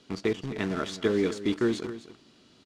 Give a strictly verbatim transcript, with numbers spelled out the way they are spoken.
station, and there are stereo speakers.